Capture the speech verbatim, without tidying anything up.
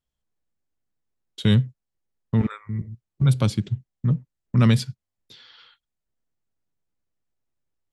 Sí, un, un espacito, ¿no? Una mesa.